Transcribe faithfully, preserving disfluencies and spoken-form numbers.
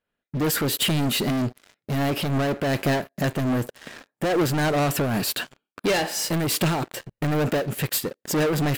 this was changed, and, and I came right back at, at them with, that was not authorized. Yes. And they stopped, and they went back and fixed it. So that was my